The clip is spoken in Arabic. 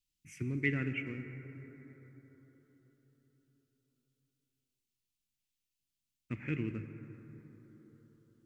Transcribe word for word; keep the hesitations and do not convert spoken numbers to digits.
السمان بعيد عليه شوية. طب حلو ده.